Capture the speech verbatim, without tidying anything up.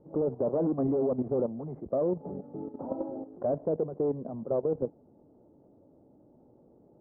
Club de Ràdio Manlleu, emissora municipal, que ha estat emetent en proves